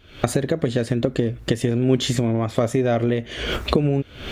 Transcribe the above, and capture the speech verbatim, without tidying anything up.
cerca, pues ya siento que, que sí es muchísimo más fácil darle como un